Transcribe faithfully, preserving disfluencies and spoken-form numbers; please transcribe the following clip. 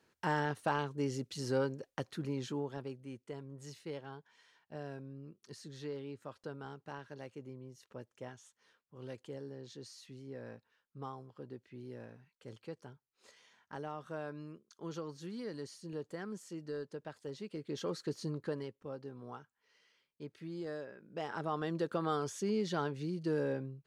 à faire des épisodes à tous les jours avec des thèmes différents, hem, suggérés fortement par l'Académie du podcast pour lequel je suis, heu, membre depuis, heu, quelque temps. Alors, hem, aujourd'hui, le su le thème, c'est de te partager quelque chose que tu ne connais pas de moi. Et puis, heu, ben, avant même de commencer, j'ai envie de